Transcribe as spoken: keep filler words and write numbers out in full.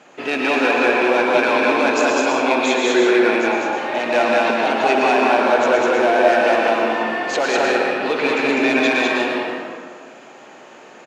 didn't know that I knew I, but um, I started telling the industry everybody knows. And um, I played my, my life record and um, started looking at the new management.